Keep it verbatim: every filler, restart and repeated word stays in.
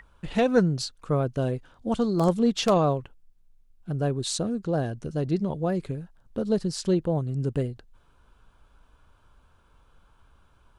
"Heavens!" cried they, "what a lovely child!" And they were so glad that they did not wake her, but let her sleep on in the bed.